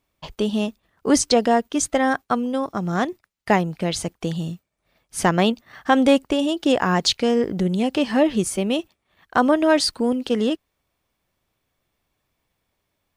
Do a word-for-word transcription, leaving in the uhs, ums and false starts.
کہتے ہیں اس جگہ کس طرح امن و امان قائم کر سکتے ہیں۔ سامعین، ہم دیکھتے ہیں کہ آج کل دنیا کے ہر حصے میں امن اور سکون کے لیے